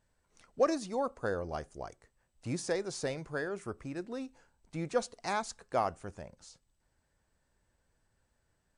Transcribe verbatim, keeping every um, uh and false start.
What is your prayer life like? Do you say the same prayers repeatedly? Do you just ask God for things?